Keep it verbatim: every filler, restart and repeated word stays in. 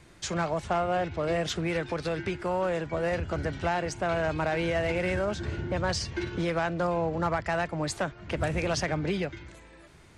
Es una gozada el poder subir el Puerto del Pico, el poder contemplar esta maravilla de Gredos y además llevando una vacada como esta, que parece que la sacan brillo.